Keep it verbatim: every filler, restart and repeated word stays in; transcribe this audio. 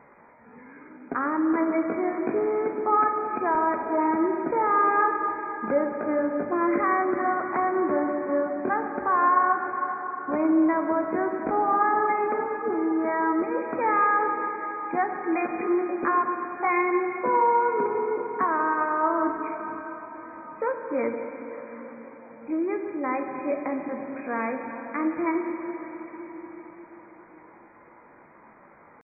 I'm a little teapot, short and stout. This is my handle and this is my spout. When the water's boiling, hear me shout. Just lift me up and pour me out. So kids, please like, share and subscribe, and thanks.